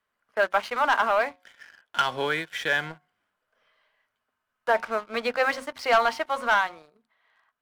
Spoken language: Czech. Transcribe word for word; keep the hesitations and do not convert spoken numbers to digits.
Filipa Šimona, ahoj. Ahoj všem. Tak my děkujeme, že jsi přijal naše pozvání.